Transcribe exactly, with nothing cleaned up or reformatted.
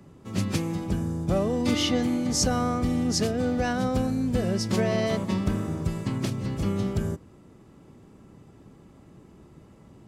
Ocean songs around us spread.